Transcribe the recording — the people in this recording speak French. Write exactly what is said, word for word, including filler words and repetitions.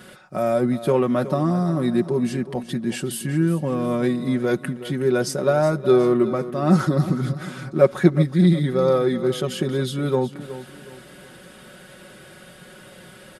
à huit heures le matin, il n'est pas obligé de porter des chaussures, euh, il va cultiver la salade euh, le matin, l'après-midi, il va, il va chercher les œufs dans le...